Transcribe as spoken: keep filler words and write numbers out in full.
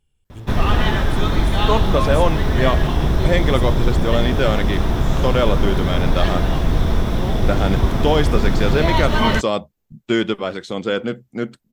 Totta se on, ja henkilökohtaisesti olen itse ainakin todella tyytyväinen tähän, tähän toistaiseksi. Ja se, mikä nyt saa tyytyväiseksi, on se, että nyt, nyt